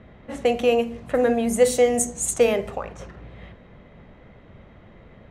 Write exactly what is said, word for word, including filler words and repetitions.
Thinking from a musician's standpoint.